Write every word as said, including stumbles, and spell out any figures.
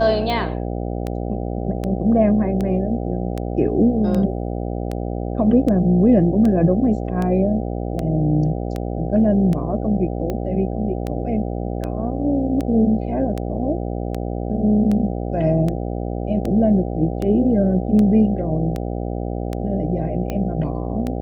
ơi nha. Bạn cũng đang hoang mang lắm, kiểu ừ. không biết là quyết định của mình là đúng hay sai á, là mình có nên bỏ công việc cũ, tại vì công việc cũ em có lương khá là tốt và em cũng lên được vị trí uh, chuyên viên rồi, nên là giờ em em mà bỏ